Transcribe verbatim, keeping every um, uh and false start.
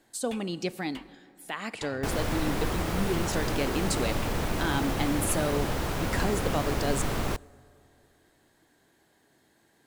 so many different factors, like when you, if you really start to get into it. Um, and so because the public does